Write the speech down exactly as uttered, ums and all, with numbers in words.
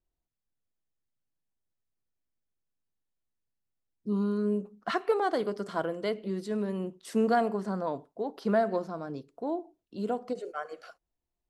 음, 학교마다 이것도 다른데 요즘은 중간고사는 없고 기말고사만 있고 이렇게 좀 많이